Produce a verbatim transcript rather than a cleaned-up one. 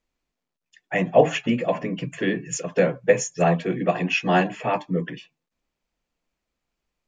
Ein Aufstieg auf den Gipfel ist auf der Westseite über einen schmalen Pfad möglich.